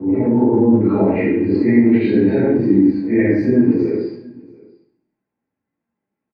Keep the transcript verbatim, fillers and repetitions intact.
The Anglo-Roman culture distinguished synthesis and synthesis.